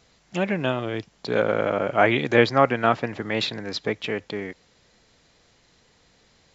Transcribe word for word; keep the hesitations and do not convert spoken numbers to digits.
I don't know. It uh, I there's not enough information in this picture to